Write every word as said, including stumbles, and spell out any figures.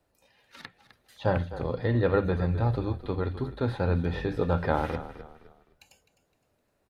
Certo, egli avrebbe tentato tutto per tutto e sarebbe sceso da Carr.